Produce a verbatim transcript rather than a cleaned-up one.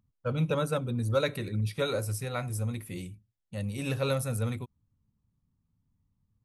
طب انت مثلا بالنسبه لك ال- المشكله الاساسيه اللي عند الزمالك في ايه؟ يعني ايه اللي خلى مثلا الزمالك؟